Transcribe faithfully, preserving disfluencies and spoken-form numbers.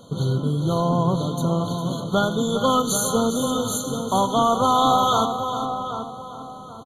یادتم ولی غصه نیست آقا رفت